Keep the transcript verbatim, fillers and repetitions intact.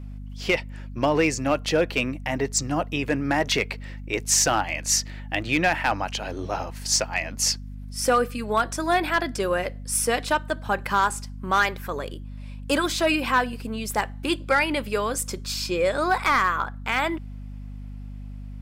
Yeah, Molly's not joking, and it's not even magic. It's science, and you know how much I love science. So if you want to learn how to do it, search up the podcast Mindfully. It'll show you how you can use that big brain of yours to chill out and